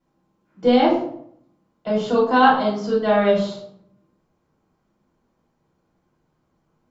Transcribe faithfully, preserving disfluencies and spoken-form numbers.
Dev Ashoka and Sundaresh